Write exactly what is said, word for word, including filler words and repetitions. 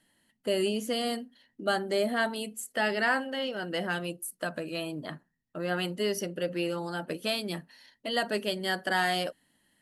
Te dicen bandeja mixta grande y bandeja mixta pequeña. Obviamente yo siempre pido una pequeña. En la pequeña trae